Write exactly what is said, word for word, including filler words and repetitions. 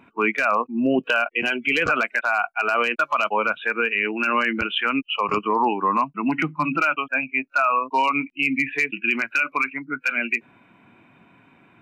adjudicado, muta en alquiler a la casa a la venta para poder hacer eh, una nueva inversión sobre otro rubro, ¿no? Pero muchos contratos se han gestado con índices, el trimestral, por ejemplo, está en el diez por ciento.